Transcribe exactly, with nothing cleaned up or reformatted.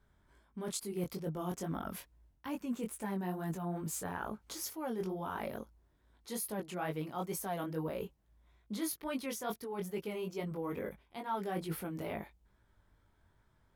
Much to get to the bottom of. I think it's time I went home, Sal. Just for a little while. Just start driving. I'll decide on the way. Just point yourself towards the Canadian border, and I'll guide you from there.